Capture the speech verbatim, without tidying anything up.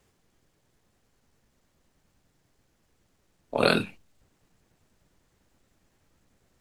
Órale.